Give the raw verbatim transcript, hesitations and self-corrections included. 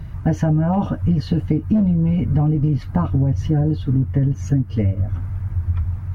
À sa mort, il se fait inhumer dans l'église paroissiale sous l'autel Saint-Clair.